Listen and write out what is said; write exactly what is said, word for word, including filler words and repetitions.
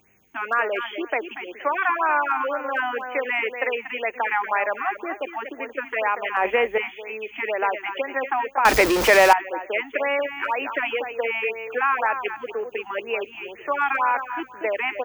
naționale și pe Timișoara. În cele trei zile care au mai rămas, este posibil să se amenajeze și celelalte centre sau parte din celelalte centre. Aici este clar atributul primăriei Timișoara, cât de repede